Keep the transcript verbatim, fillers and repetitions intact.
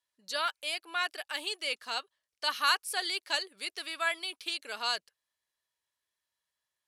जँ एकमात्र अहीँ देखब तँ हाथसँ लिखल वित्त विवरणी ठीक रहत।